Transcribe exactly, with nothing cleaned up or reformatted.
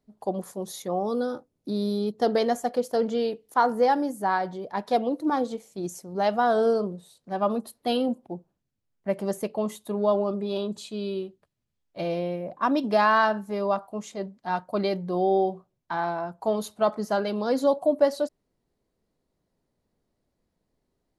como funciona, e também nessa questão de fazer amizade. Aqui é muito mais difícil, leva anos, leva muito tempo para que você construa um ambiente é, amigável, aconche- acolhedor, ah, com os próprios alemães ou com pessoas